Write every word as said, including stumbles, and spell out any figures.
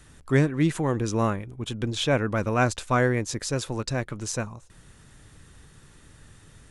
Grant reformed his line, which had been shattered by the last fiery and successful attack of the South.